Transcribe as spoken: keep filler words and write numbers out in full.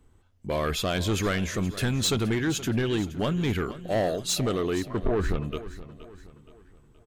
Bar sizes range from ten centimeters to nearly one meter, all similarly proportioned.